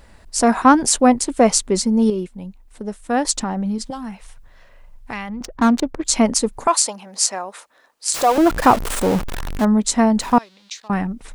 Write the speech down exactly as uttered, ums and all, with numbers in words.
So Hans went to vespers in the evening for the first time in his life, and, under pretence of crossing himself, stole a cupful and returned home in triumph.